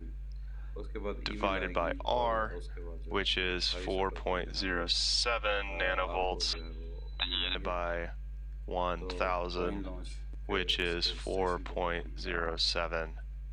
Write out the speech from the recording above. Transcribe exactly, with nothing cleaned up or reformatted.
divided by R, which is four point zero seven nanovolts, divided by one thousand, which is four point zero seven